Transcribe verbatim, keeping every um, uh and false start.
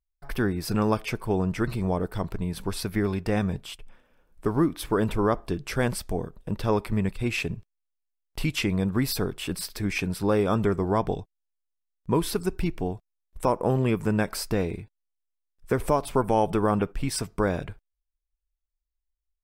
Factories and electrical and drinking water companies were severely damaged. The routes were interrupted transport and telecommunication. Teaching and research institutions lay under the rubble. Most of the people thought only of the next day. Their thoughts revolved around a piece of bread.